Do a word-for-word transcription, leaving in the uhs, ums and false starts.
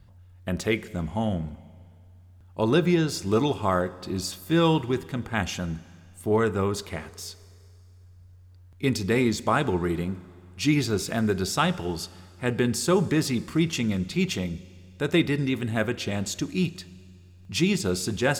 and take them home. Olivia's little heart is filled with compassion for those cats. In today's Bible reading, Jesus and the disciples had been so busy preaching and teaching that they didn't even have a chance to eat. Jesus suggested